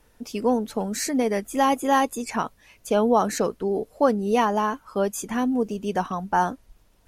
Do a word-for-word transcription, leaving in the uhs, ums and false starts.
提供从市内的基拉基拉机场前往首都霍尼亚拉和其他目的地的航班。